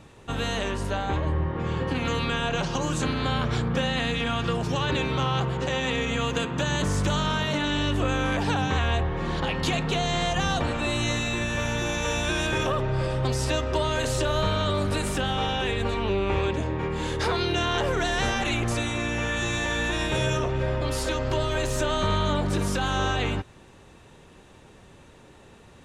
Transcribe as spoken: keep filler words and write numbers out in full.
No matter who's in my bed, you're the one in my head. You're the best I ever had. I can't get over you. I'm still pouring salt inside the wound. I'm not ready to. I'm still pouring salt inside.